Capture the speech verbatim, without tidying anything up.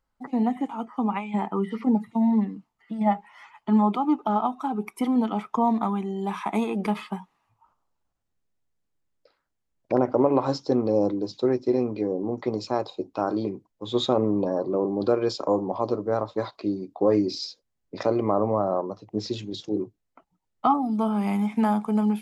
ممكن الناس يتعاطفوا معاها أو يشوفوا نفسهم فيها. الموضوع بيبقى أوقع بكتير من الأرقام أو الحقائق الجافة. أنا كمان لاحظت إن الستوري تيلينج ممكن يساعد في التعليم، خصوصا لو المدرس أو المحاضر بيعرف يحكي كويس، يخلي المعلومة ما تتنسيش بسهولة. اه والله يعني احنا كنا